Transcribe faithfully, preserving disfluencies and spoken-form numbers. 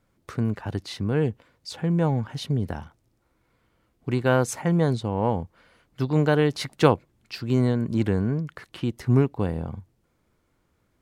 깊은 가르침을 설명하십니다. 우리가 살면서 누군가를 직접 죽이는 일은 극히 드물 거예요.